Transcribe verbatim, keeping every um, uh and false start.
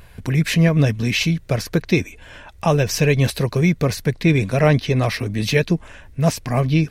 поліпшення в найближчій перспективі. Але в середньостроковій перспективі гарантії нашого бюджету насправді